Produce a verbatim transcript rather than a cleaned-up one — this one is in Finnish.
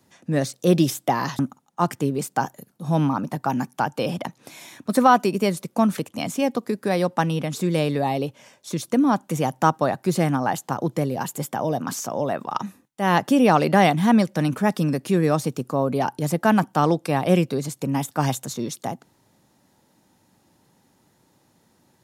myös edistää aktiivista hommaa, mitä kannattaa tehdä. Mutta se vaatii tietysti konfliktien sietokykyä, jopa niiden syleilyä, eli systemaattisia tapoja kyseenalaistaa uteliaasti sitä olemassa olevaa. Tämä kirja oli Diane Hamiltonin Cracking the Curiosity Code, ja, ja se kannattaa lukea erityisesti näistä kahdesta syystä.